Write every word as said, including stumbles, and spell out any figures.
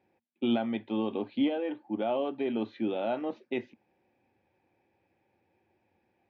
La metodología del jurado de los ciudadanos es